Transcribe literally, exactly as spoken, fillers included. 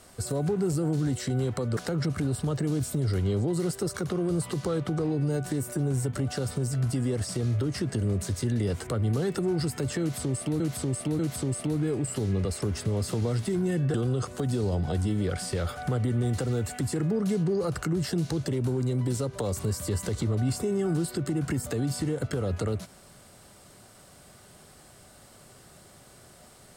Свобода за вовлечение подростков также предусматривает снижение возраста, с которого наступает уголовная ответственность за причастность к диверсиям, до четырнадцати лет. Помимо этого ужесточаются условия, условия, условия условно-досрочного освобождения для осужденных по делам о диверсиях. Мобильный интернет в Петербурге был отключен по требованиям безопасности. С таким объяснением выступили представители оператора